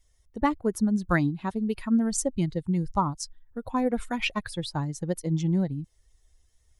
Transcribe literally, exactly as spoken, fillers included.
The backwoodsman's brain, having become the recipient of new thoughts, required a fresh exercise of its ingenuity.